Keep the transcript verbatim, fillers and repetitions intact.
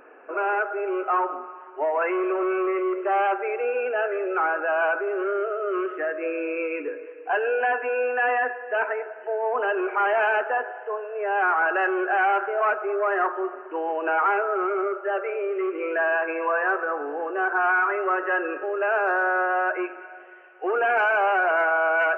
ما في الأرض وويل للكافرين من عذاب شديد الذين يستحبون الحياة الدنيا على الآخرة ويصدون عن سبيل الله ويبغونها عوجا أولئك أولئك